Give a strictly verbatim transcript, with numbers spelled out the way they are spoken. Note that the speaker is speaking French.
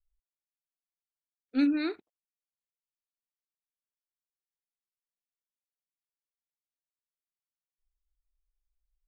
Mmh mh.